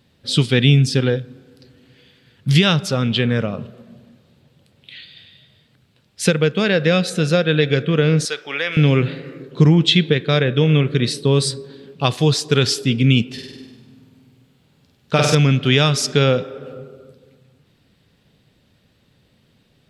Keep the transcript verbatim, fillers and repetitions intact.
suferințele, viața în general. Sărbătoarea de astăzi are legătură însă cu lemnul crucii pe care Domnul Hristos a fost răstignit ca să mântuiască